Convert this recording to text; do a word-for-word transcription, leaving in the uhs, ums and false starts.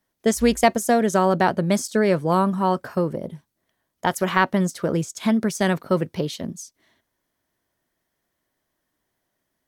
This week's episode is all about the mystery of long-haul COVID. That's what happens to at least ten percent of COVID patients.